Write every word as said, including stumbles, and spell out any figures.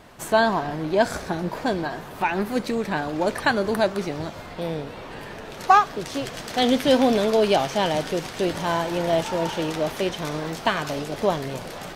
三好像是也很困难，反复纠缠，我看的都快不行了。嗯，八比七，但是最后能够咬下来，就对他应该说是一个非常大的一个锻炼。